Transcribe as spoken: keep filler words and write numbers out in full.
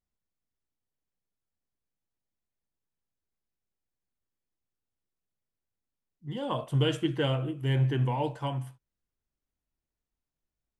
Ja, zum Beispiel der, während dem Wahlkampf.